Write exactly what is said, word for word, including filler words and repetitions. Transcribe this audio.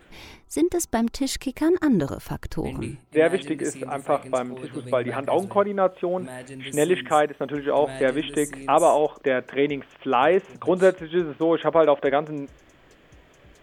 sind es beim Tischkickern andere Faktoren. Sehr wichtig ist einfach beim Tischfußball die Hand-Augen-Koordination. Schnelligkeit ist natürlich auch sehr wichtig, aber auch der Trainingsfleiß. Grundsätzlich ist es so, ich habe halt auf der ganzen